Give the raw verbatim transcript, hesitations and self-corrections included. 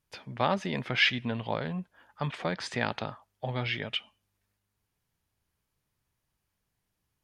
war sie in verschiedenen Rollen am Volkstheater engagiert.